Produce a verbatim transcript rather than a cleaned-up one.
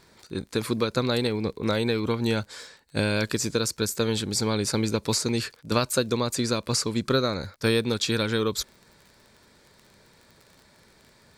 ten futbal je tam na inej, na inej úrovni a keď si teraz predstavím, že my sme mali, sa mi zdá, posledných dvadsať domácich zápasov vypredané. To je jedno, či hráš Európsku